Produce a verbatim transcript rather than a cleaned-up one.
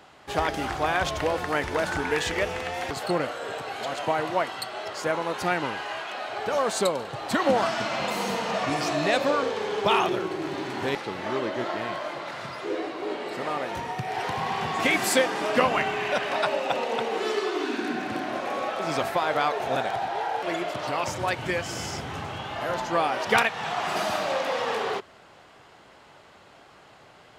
Hockey class, twelfth ranked Western Michigan. Is put it. Watched by White. Seven on the timer. Delarso, two more. He's never bothered. It's a really good game. Sonati keeps it going. This is a five-out clinic. Leads just like this. Harris drives. Got it.